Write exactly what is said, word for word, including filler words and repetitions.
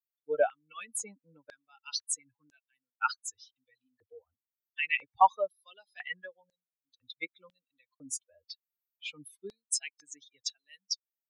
wurde am neunzehnten November achtzehnhunderteinundachtzig in Berlin geboren. Einer Epoche voller Veränderungen und Entwicklungen in der Kunstwelt. Schon früh zeigte sich ihr Talent